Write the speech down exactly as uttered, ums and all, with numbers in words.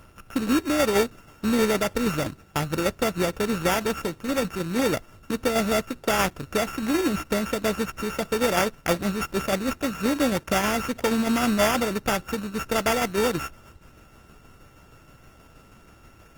que liberou Lula da prisão. A Greco havia autorizado a soltura de Lula no T R F quatro, que é a segunda instância da Justiça Federal. Alguns especialistas julgam o caso como uma manobra do Partido dos Trabalhadores,